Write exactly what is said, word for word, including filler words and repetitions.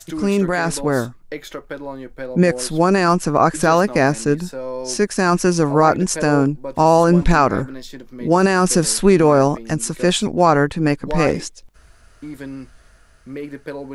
Clean brassware. Extra pedal on your pedal Mix boards. one ounce of oxalic acid, so six ounces of rotten stone, all in powder, one ounce of sweet oil, and sufficient water to make a paste. Even make the pedal